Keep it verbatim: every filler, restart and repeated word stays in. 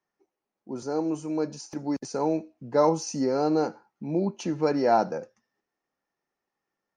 Usamos uma distribuição gaussiana multivariada